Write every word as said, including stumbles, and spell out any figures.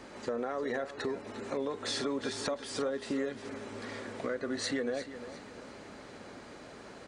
So now we have to look through the substrate here, whether we see an egg.